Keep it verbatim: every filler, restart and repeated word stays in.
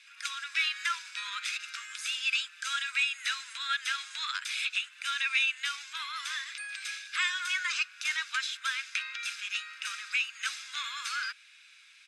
Gonna rain no more. It goes, it ain't gonna rain no more, no more. Ain't gonna rain no more. How in the heck can I wash my feet if it ain't gonna rain no more?